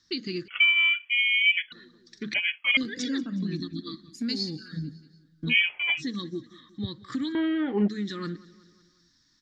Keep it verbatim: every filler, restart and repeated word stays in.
되게 이런 방송이잖아. 스매시 하고 막 그런 온도인 줄 알았는데